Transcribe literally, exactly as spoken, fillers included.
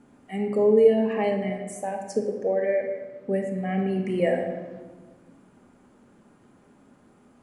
Angola highlands south to the border with Namibia.